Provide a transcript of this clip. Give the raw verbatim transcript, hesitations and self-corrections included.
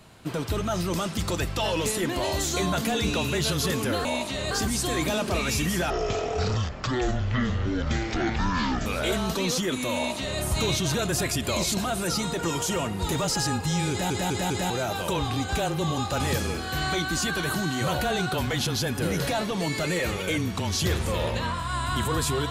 Autor más romántico de todos los tiempos, el McAllen Convention Center se viste de gala para recibir a en concierto con sus grandes éxitos y su más reciente producción. Te vas a sentir tan tan tan tan con Ricardo Montaner. veintisiete de junio, McAllen Convention Center. Ricardo Montaner en concierto. Informe